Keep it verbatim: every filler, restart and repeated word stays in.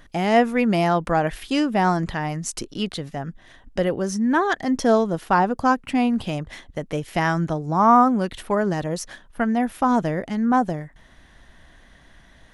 Every mail brought a few valentines to each of them, but it was not until the five o'clock train came that they found the long-looked-for letters from their father and mother.